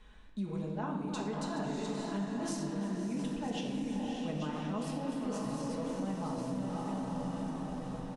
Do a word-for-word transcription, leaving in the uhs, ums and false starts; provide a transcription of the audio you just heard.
You will allow me to return and listen with renewed pleasure when my household business is off my mind.